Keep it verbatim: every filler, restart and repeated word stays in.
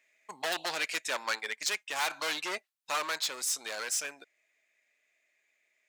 Bol bol hareket yapman gerekecek ki her bölge tamamen çalışsın diye. Yani senin